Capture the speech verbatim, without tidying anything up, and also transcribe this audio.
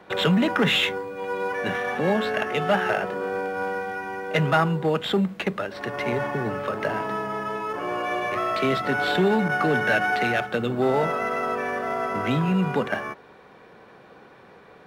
some licorice, the first I ever had. And Mum bought some kippers to take home for Dad. It tasted so good, that tea, after the war. Real butter.